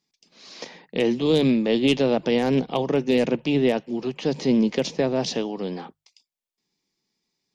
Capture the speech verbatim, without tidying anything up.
Helduen begiradapean haurrek errepideak gurutzatzen ikastea da seguruena.